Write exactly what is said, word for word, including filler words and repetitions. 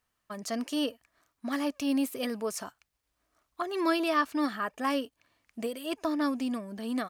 भन्छन् कि मलाई टेनिस एल्बो छ अनि मैले आफ्नो हातलाई धेरै तनाउ दिनु हुँदैन।